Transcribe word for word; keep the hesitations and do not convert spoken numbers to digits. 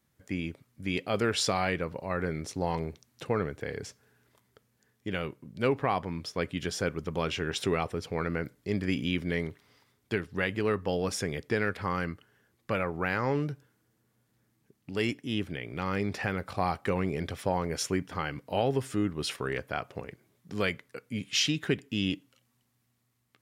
the the other side of Arden's long tournament days. You know, no problems, like you just said, with the blood sugars throughout the tournament, into the evening. There's regular bolusing at dinner time, but around late evening, nine, ten o'clock, going into falling asleep time, all the food was free at that point. Like, she could eat